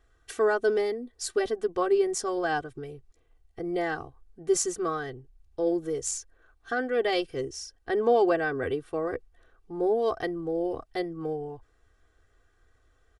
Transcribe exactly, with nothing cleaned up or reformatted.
For other men, sweated the body and soul out of me. And now, this is mine, all this, hundred acres, and more when I'm ready for it, more and more and more.